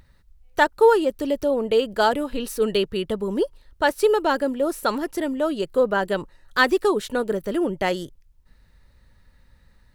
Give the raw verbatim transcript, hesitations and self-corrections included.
తక్కువ ఎత్తులతో ఉండే గారో హిల్స్ ఉండే పీఠభూమి, పశ్చిమ భాగంలో సంవత్సరంలో ఎక్కువ భాగం అధిక ఉష్ణోగ్రతలు ఉంటాయి.